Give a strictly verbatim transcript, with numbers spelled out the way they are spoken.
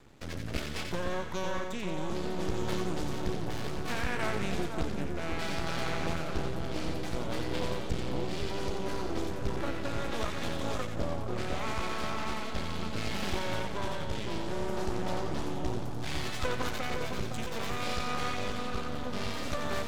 Poco de ouro era lindo contemplar. Poco de ouro cantando a pintura popular. Poco de ouro estou matado por te cantar.